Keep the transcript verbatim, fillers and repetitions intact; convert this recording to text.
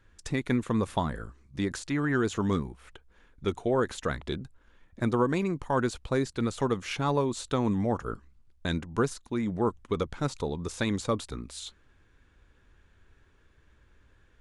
Taken from the fire, the exterior is removed, the core extracted, and the remaining part is placed in a sort of shallow stone mortar and briskly worked with a pestle of the same substance.